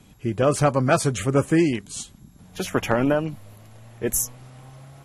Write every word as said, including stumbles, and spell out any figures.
He does have a message for the thieves. Just return them. It's